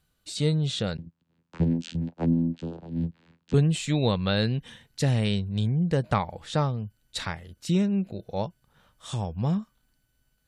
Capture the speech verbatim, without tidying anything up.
先生，准许我们在您的岛上采坚果，好吗？